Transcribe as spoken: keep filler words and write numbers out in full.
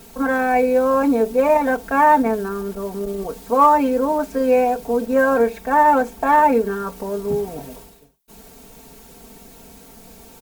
районе в белокаменном дому твои русые кудерышка оставим на полу.